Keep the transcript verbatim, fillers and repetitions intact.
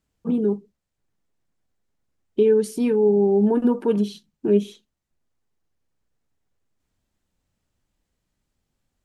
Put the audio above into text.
Domino et aussi au Monopoly. Oui.